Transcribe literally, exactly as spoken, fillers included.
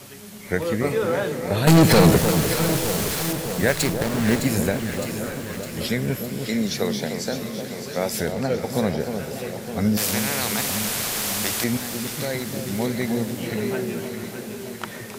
Rakibi daha iyi tanıdık. Gerçekten netizler. Düşünebiliyorsun. En iyi çalışan insan Galatasaray'dan Okan Hoca. Annesine rağmen beklediğimiz daha iyi. Molde gördük.